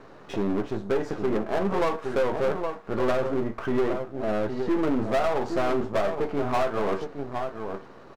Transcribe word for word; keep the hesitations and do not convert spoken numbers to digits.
which is basically an envelope filter that allows me to create uh, human vowel sounds by picking harder or